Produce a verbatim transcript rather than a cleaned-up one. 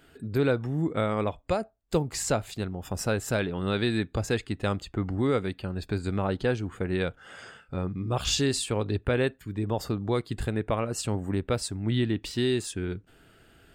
De la boue, euh, alors pas tant que ça finalement, enfin ça, ça allait. On avait des passages qui étaient un petit peu boueux avec un espèce de marécage où il fallait euh, euh, marcher sur des palettes ou des morceaux de bois qui traînaient par là si on voulait pas se mouiller les pieds, se...